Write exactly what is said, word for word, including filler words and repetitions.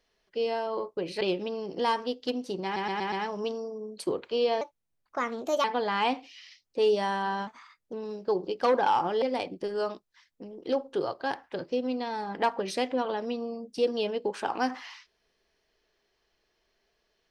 cái uh, quấy để mình làm cái kim chỉ na của mình suốt cái uh, khoảng thời gian còn lại. Thì uh, cũng cái câu đó lấy lại từ lúc trước á, trước khi mình uh, đọc quyển sách hoặc là mình chiêm nghiệm về cuộc sống á,